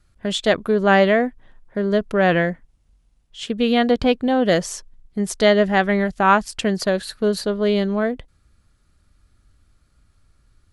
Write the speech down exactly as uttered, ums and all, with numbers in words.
Her step grew lighter, her lip redder. She began to take notice, instead of having her thoughts turn so exclusively inward.